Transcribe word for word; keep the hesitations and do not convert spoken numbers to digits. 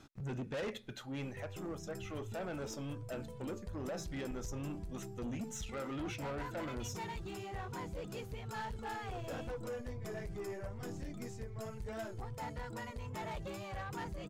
The debate between heterosexual feminism and political lesbianism with the leads revolutionary feminism.